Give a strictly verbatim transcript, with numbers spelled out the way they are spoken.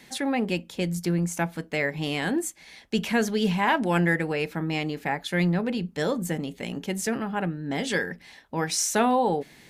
classroom and get kids doing stuff with their hands, because we have wandered away from manufacturing. Nobody builds anything. Kids don't know how to measure or sew.